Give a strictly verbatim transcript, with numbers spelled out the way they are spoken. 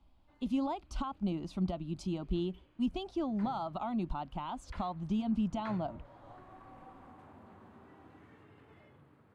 If you like top news from W T O P, we think you'll love our new podcast called the D M V Download.